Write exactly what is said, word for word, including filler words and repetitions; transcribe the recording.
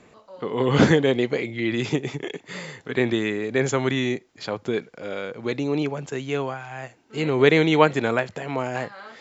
oh then they very angry already but then they then somebody shouted uh wedding only once a year what eh no wedding only once in a lifetime what